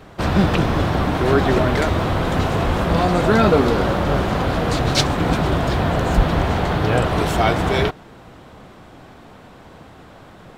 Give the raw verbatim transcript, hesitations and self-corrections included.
Where'd you wind up? On the ground over there. Yeah. The side stage?